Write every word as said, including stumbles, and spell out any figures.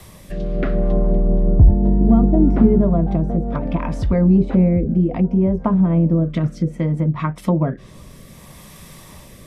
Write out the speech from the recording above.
Welcome to the Love Justice Podcast, where we share the ideas behind Love Justice's impactful work.